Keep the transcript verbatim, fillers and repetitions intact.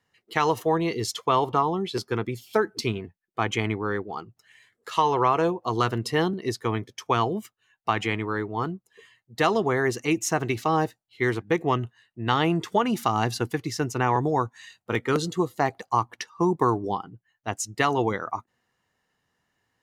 California is twelve dollars, is going to be thirteen dollars by January first. Colorado, eleven ten, is going to twelve by January first. Delaware is eight seventy-five. Here's a big one, nine twenty-five, so fifty cents an hour more, but it goes into effect October first. That's Delaware.